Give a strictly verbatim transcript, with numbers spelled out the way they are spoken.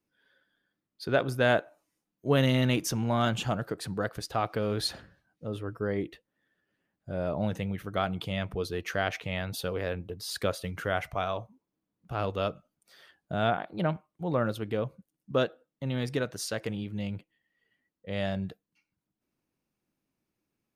So that was that. Went in, ate some lunch. Hunter cooked some breakfast tacos. Those were great. Uh, only thing we forgot in camp was a trash can, so we had a disgusting trash pile piled up. Uh, you know, we'll learn as we go. But anyways, get out the second evening, and